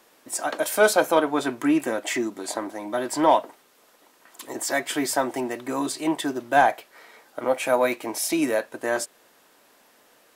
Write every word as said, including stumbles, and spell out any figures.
It's, at first I thought it was a breather tube or something, but it's not. It's actually something that goes into the back. I'm not sure why you can see that, but there's